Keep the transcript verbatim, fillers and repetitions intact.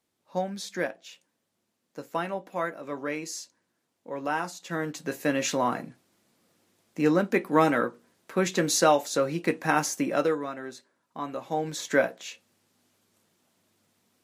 Home stretch, the final part of a race or last turn to the finish line. The Olympic runner pushed himself so he could pass the other runners on the home stretch.